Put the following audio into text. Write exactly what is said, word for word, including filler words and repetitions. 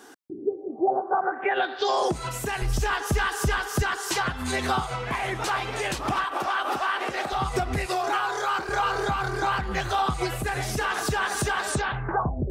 I'ma kill him too. Send it shot, shot, shot, shot, shot, nigga. Everybody get pop, pop, pop, nigga. The nigga run, run, run, run, run, nigga. We send it shot, shot, shot, shot.